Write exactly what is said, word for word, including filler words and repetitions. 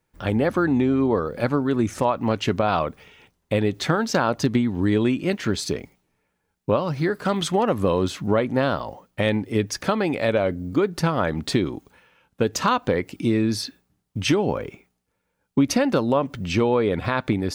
I never knew or ever really thought much about, and it turns out to be really interesting. Well, here comes one of those right now, and it's coming at a good time, too. The topic is joy. We tend to lump joy and happiness